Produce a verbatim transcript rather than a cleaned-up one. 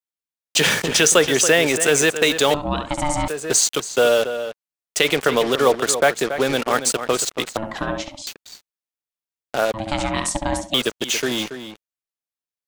just like you're saying, it's as if they don't, the, taken from a literal perspective, women aren't supposed to be conscious. Uh, because you're not supposed to eat of the tree